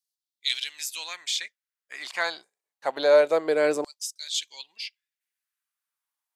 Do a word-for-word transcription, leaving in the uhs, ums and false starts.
Evrimimizde olan bir şey. E, İlkel kabilelerden beri her zaman kıskançlık olmuş.